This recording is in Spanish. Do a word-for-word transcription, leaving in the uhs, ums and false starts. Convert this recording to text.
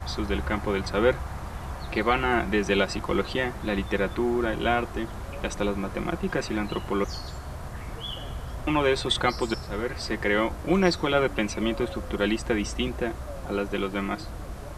Sus del campo del saber, que van a, desde la psicología, la literatura, el arte, hasta las matemáticas y la antropología. Uno de esos campos del saber se creó una escuela de pensamiento estructuralista distinta a las de los demás.